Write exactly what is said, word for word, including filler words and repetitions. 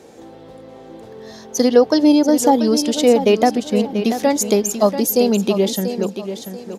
So the local variables are used to share data between different steps of the same integration flow.